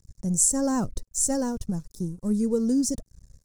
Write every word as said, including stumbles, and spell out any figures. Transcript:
Then sell out, sell out, Marquis, or you will lose it